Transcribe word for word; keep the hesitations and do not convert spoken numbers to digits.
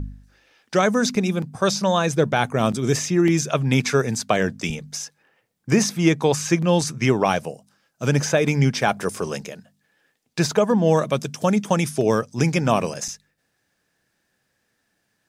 Drivers can even personalize their backgrounds with a series of nature-inspired themes. This vehicle signals the arrival of an exciting new chapter for Lincoln. Discover more about the twenty twenty-four Lincoln Nautilus